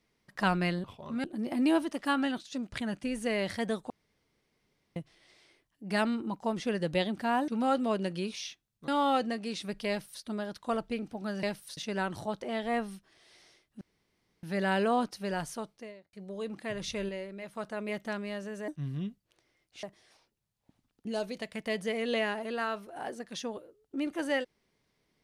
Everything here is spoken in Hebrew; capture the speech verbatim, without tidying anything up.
הקאמל. נכון. אני, אני אוהבת את הקאמל, אני חושבת שמבחינתי זה חדר גם מקום של לדבר עם קהל, שהוא מאוד מאוד נגיש, מאוד נגיש וכיף, זאת אומרת, כל הפינג פונג הזה כיף של להנחות ערב, ולעלות ולעשות חיבורים כאלה של מאיפה אתה, מי אתה, מי הזה זה. ש... להביא את הקטע את זה אליה, אליו, זה קשור, מין כזה